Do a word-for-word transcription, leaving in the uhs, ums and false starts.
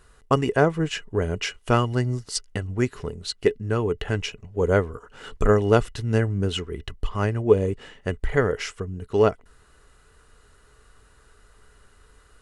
On the average ranch, foundlings and weaklings get no attention whatever, but are left in their misery to pine away and perish from neglect.